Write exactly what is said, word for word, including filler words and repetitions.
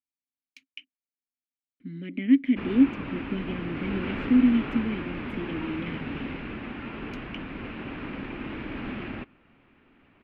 Madaraka Day tũkũngũagĩra mũthenya ũrĩa bũrũri witũ wegwatĩire wĩyathi.